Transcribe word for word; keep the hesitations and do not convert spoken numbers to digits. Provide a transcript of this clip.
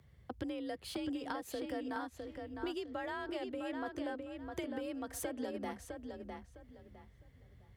अपने लक्ष्यें गी हासल करना मिगी बड़ा गै बेमतलब ते बेमकसद लगदा ऐ।